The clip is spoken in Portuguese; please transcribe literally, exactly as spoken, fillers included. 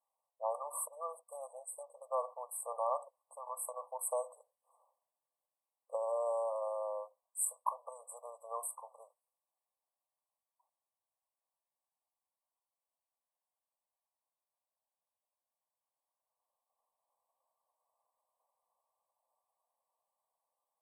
Aí no filme tem nem sempre liga o ar-condicionado, que você não consegue é, se cobrir direito, não se cobrir.